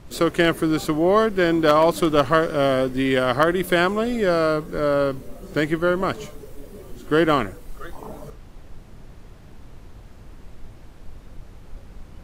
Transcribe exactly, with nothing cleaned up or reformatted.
SOCAN for this award, and uh, also the uh, the uh, Hardy family. Uh, uh, thank you very much. It's a great honor.